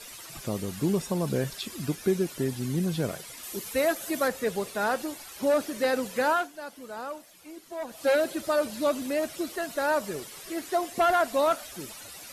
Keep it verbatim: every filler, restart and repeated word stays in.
Deputado Abdullah Salabert, do P D T de Minas Gerais. O texto que vai ser votado considera o gás natural importante para o desenvolvimento sustentável. Isso é um paradoxo.